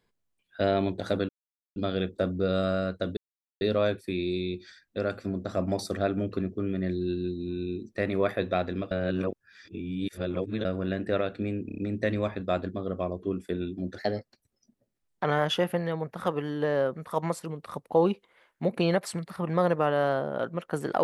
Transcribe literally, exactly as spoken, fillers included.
آه، منتخب المغرب. طب آه، طب ايه رأيك في ايه رأيك في منتخب مصر؟ هل ممكن يكون من التاني واحد بعد المغرب؟ آه، لو لو مين، ولا انت إيه رأيك مين مين تاني واحد بعد المغرب على طول في المنتخبات؟ انا شايف ان منتخب ال- منتخب مصر منتخب قوي، ممكن ينافس منتخب المغرب على المركز الاول.